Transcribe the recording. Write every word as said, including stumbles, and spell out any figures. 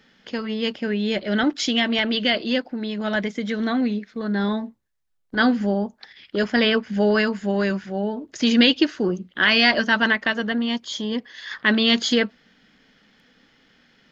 Que eu ia, que eu ia. Eu não tinha. A minha amiga ia comigo, ela decidiu não ir. Falou, não, não vou. Eu falei, eu vou, eu vou, eu vou. Cismei que fui. Aí eu tava na casa da minha tia. A minha tia